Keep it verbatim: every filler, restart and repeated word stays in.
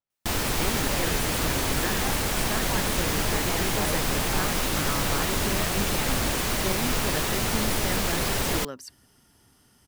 Then for the fifteen stem bunch of tulips.